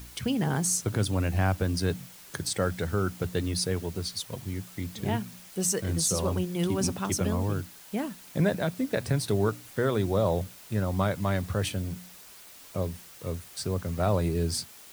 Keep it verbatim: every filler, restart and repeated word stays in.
between us. Because when it happens, it could start to hurt, but then you say, well, this is what we agreed to. Yeah, this, is, this so is what we knew keeping, was a possibility. Keeping our word. Yeah. And that I think that tends to work fairly well. You know, my, my impression of, of Silicon Valley is